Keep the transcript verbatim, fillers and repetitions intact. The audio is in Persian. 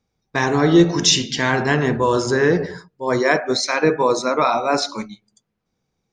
برای کوچیک کردن بازه باید دو سر بازه رو عوض کنی.